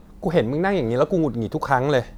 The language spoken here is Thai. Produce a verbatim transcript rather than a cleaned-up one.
กูเห็นมึงนั่งอย่างนี้แล้วกูหงุดหงิดทุกครั้งเลย